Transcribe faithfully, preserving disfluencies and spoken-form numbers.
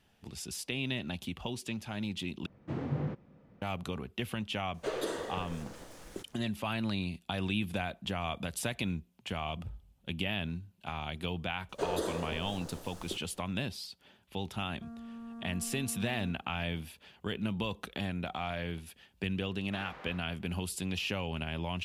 able to sustain it, and I keep hosting Tiny G job, go to a different job. Um, and then finally I leave that job, that second job again. Uh, I go back off on my own to focus just on this full time. And since then, I've written a book, and I've been building an app, and I've been hosting the show, and I launched